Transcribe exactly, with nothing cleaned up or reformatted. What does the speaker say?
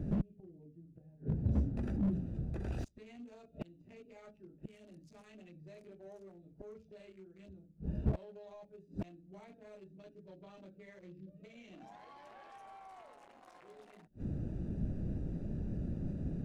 people will do better. Stand up and take out your pen and sign an executive order on the first day you're in the Oval Office and wipe out as much of Obamacare as you can.